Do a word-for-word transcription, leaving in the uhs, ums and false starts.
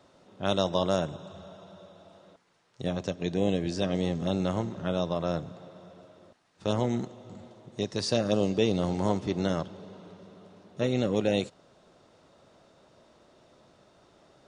على ضلال، يعتقدون بزعمهم أنهم على ضلال، فهم يتساءلون بينهم وهم في النار: أين أولئك